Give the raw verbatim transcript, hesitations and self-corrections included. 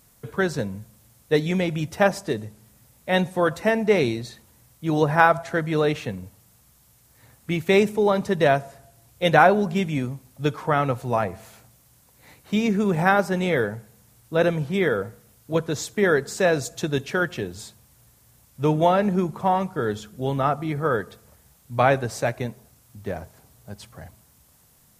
to prison, that you may be tested, and for ten days you will have tribulation. Be faithful unto death, and I will give you the crown of life. He who has an ear, let him hear what the Spirit says to the churches. The one who conquers will not be hurt by the second death. Let's pray.